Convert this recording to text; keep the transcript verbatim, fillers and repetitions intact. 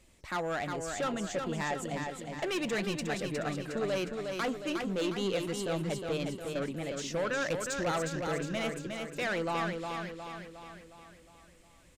power and his showmanship he has, and, and maybe drinking too much of your own Kool-Aid. I think maybe if this film had been thirty minutes shorter, it's two hours and thirty minutes, it's very long.